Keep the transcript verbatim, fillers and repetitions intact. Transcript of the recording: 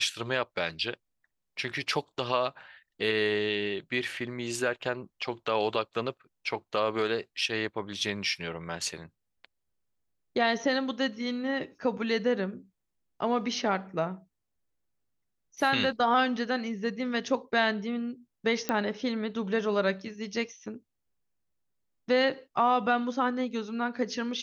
araştırma yap bence. Çünkü çok daha eee, bir filmi izlerken çok daha odaklanıp çok daha böyle şey yapabileceğini düşünüyorum ben senin. Yani senin bu dediğini kabul ederim ama bir şartla. Sen Hı, de daha önceden izlediğin ve çok beğendiğin beş tane filmi dublaj olarak izleyeceksin. Ve aa ben bu sahneyi gözümden kaçırmışım